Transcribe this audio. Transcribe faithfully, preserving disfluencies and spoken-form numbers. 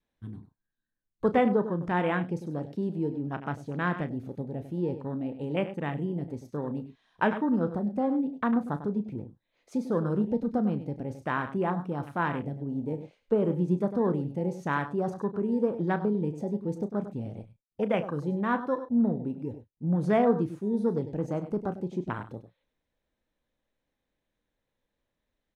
Ma no. Potendo contare anche sull'archivio di un'appassionata di fotografie come Elettra Rina Testoni, alcuni ottantenni hanno fatto di più. Si sono ripetutamente prestati anche a fare da guide per visitatori interessati a scoprire la bellezza di questo quartiere. Ed è così nato Mubig, Museo Diffuso del Presente Partecipato,